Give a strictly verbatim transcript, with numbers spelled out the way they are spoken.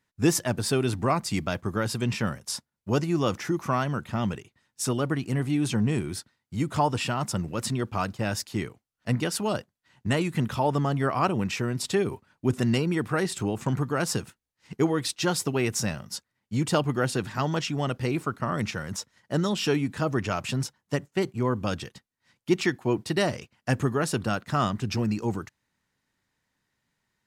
This episode is brought to you by Progressive Insurance. Whether you love true crime or comedy, celebrity interviews or news, you call the shots on what's in your podcast queue. And guess what? Now you can call them on your auto insurance too with the Name Your Price tool from Progressive. It works just the way it sounds. You tell Progressive how much you want to pay for car insurance, and they'll show you coverage options that fit your budget. Get your quote today at progressive dot com to join the over